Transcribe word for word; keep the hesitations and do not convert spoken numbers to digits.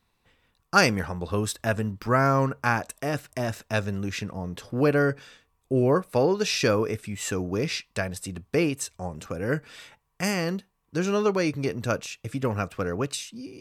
I am your humble host, Evan Brown, at F F Evanlution on Twitter, or follow the show if you so wish, Dynasty Debates on Twitter. And there's another way you can get in touch if you don't have Twitter, which